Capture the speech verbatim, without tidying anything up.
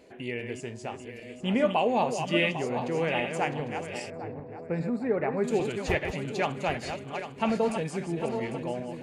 别人的身上。你没有把握好时间，有人就会来占用你的时间。本书是由两位作者 Jack 和 John 撰写，他们都曾是 Google 员工。